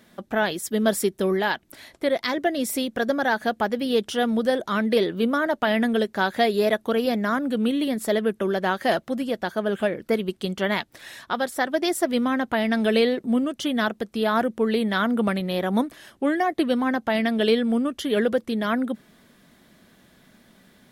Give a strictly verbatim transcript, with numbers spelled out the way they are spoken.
Price விமர்சித்துள்ளார். திரு Albanese பிரதமராக பதவியேற்ற முதல் ஆண்டில் விமான பயணங்களுக்காக ஏறக்குறைய நான்கு மில்லியன் செலவிட்டுள்ளதாக புதிய தகவல்கள் தெரிவிக்கின்றன. அவர் சர்வதேச விமான பயணங்களில் முன்னூற்றி நாற்பத்தி ஆறு புள்ளி நான்கு மணி நேரமும் உள்நாட்டு விமான பயணங்களில் முன்னூற்றி எழுபத்தி நான்கு